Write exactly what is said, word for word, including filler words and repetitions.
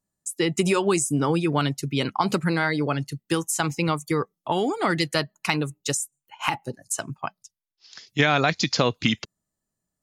Did you always know you wanted to be an entrepreneur? You wanted to build something of your own, or did that kind of just happen at some point? Yeah, I like to tell people